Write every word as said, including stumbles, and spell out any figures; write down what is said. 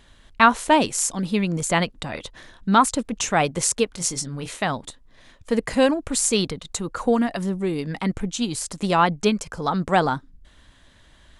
Our face, on hearing this anecdote, must have betrayed the scepticism we felt, for the Colonel proceeded to a corner of the room and produced the identical umbrella.